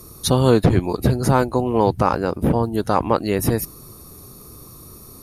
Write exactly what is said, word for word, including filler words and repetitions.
想去屯門青山公路達仁坊要搭乜嘢車